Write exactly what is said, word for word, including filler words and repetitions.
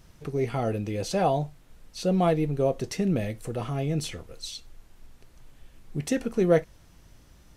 typically higher than D S L, some might even go up to ten meg for the high-end service. We typically recommend